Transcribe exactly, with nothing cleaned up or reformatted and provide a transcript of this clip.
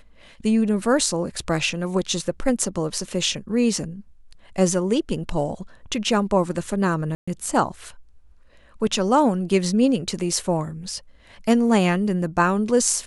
the universal expression of which is the principle of sufficient reason, as a leaping pole to jump over the phenomena itself, which alone gives meaning to these forms, and land in the boundless